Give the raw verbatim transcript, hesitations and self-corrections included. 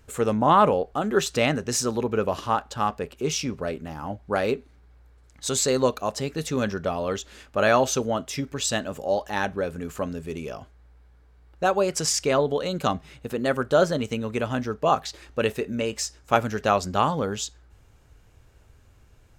for the model, understand that this is a little bit of a hot topic issue right now, right? So say, look, I'll take the two hundred dollars, but I also want two percent of all ad revenue from the video. That way it's a scalable income. If it never does anything, you'll get one hundred bucks. But if it makes five hundred thousand dollars,